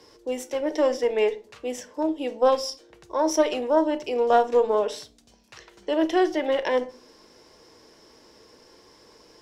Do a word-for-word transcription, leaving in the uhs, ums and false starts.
with Demet Özdemir, with whom he was also involved in love rumors. Demet Özdemir and